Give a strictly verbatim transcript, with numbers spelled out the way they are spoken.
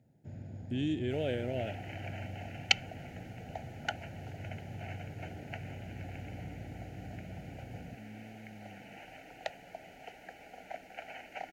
いい、偉い偉い。